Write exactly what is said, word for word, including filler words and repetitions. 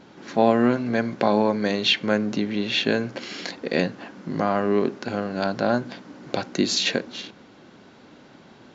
Foreign Manpower Management Division and Maranatha Baptist Church